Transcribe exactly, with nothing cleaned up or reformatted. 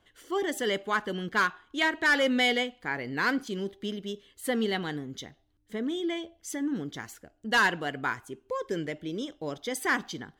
fără să le poată mânca, iar pe ale mele, care n-am ținut pilpii, să mi le mănânce. Femeile să nu muncească, dar bărbații pot îndeplini orice sarcină.